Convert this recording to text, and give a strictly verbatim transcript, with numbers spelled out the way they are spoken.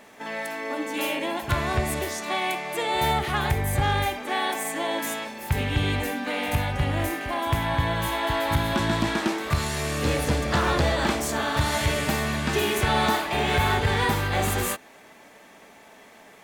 Und jede ausgestreckte Hand zeigt, dass es Frieden werden kann. Wir sind alle ein Teil dieser Erde. Es ist